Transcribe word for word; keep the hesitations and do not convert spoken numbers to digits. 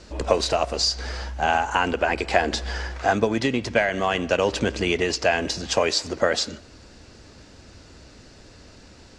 the post office uh, and a bank account. Um, but we do need to bear in mind that ultimately it is down to the choice of the person.